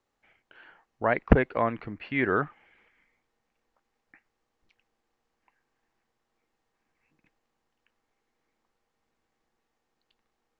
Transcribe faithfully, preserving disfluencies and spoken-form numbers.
Right-click on Computer.